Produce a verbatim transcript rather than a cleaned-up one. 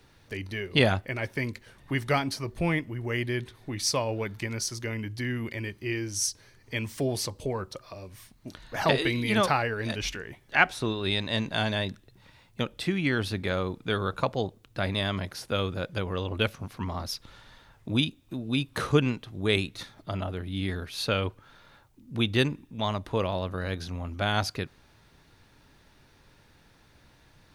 they do. Yeah. And I think we've gotten to the point, we waited, we saw what Guinness is going to do, and it is in full support of helping uh, the know, entire industry. Absolutely. And, and, and I, you know, two years ago, there were a couple dynamics, though, that, that were a little different from us. We, we couldn't wait another year. So we didn't want to put all of our eggs in one basket.